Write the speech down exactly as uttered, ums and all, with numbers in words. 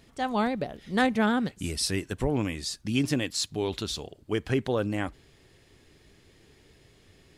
Don't worry about it. No dramas. Yeah, see, the problem is the internet's spoilt us all, where people are now